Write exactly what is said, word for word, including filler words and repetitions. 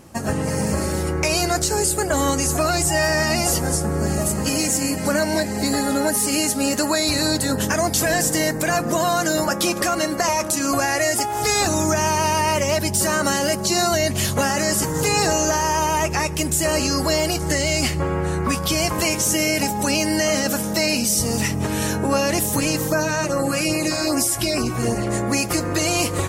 Ain't no choice when all these voices. It's easy when I'm with you, no one sees me the way you do. I don't trust it, but I want to. I keep coming back to why does it feel right every time I let you in? Why does it feel like I can tell you anything? We can't fix it if we never face it. What if we find a way to escape it? We could be